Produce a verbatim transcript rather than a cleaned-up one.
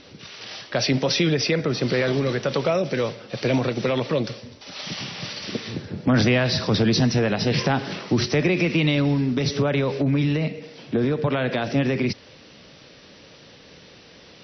casi imposible siempre, siempre hay alguno que está tocado, pero esperamos recuperarlos pronto. Buenos días, José Luis Sánchez de La Sexta. ¿Usted cree que tiene un vestuario humilde? Lo digo por las declaraciones de Cristiano.